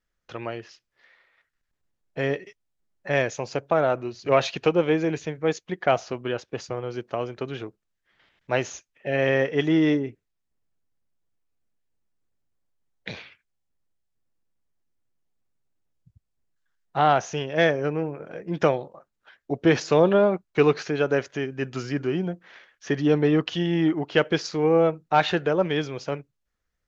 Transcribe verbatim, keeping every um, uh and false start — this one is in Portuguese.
mas é, é, são separados. Eu acho que toda vez ele sempre vai explicar sobre as personas e tal em todo jogo. Mas é, ele. Ah, sim, é, eu não. Então, o persona, pelo que você já deve ter deduzido aí, né? Seria meio que o que a pessoa acha dela mesma, sabe?